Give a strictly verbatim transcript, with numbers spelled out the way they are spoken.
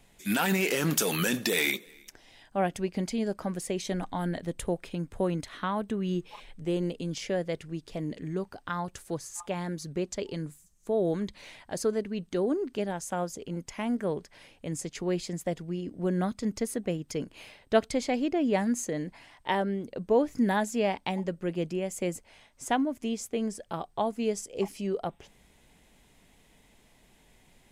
nine a.m. till midday. All right, we continue the conversation on the talking point. How do we then ensure that we can look out for scams, better informed, uh, so that we don't get ourselves entangled in situations that we were not anticipating? Doctor Shahida Jansen, um, both Nazia and the Brigadier says some of these things are obvious if you apply